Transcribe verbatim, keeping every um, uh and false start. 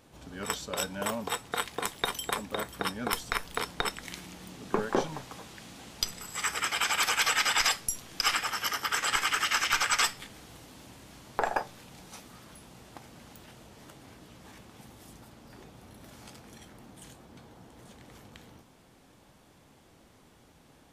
to the other side now and come back from the other direction.